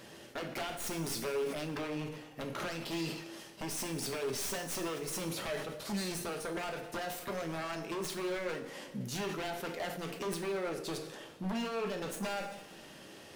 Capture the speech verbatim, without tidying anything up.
Right? God seems very angry and cranky. He seems very sensitive. He seems hard to please. There's a lot of death going on. Israel and geographic, ethnic Israel is just weird, and it's not